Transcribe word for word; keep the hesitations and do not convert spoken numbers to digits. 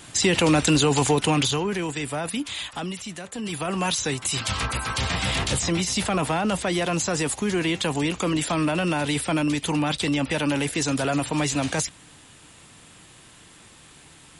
Sehatra ao anatin'izao vaovao atoandro zao ireo vehivavy amin'ity datany valo mars ity. Tsy misy fanavahana fa iarany sazy avokoa ireo rehetra voaheloko amin'ny fananana rehefa nanome toromarika ny ampiarana ilay fehezan-dalàna famaizina mikasika